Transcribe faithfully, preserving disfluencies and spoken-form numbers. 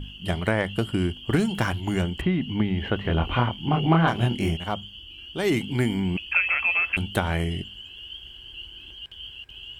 อย่างแรกก็คือเรื่องการเมืองที่มีเสถียรภาพมากๆนั่นเองนะครับและอีกหนึ่งสนใจ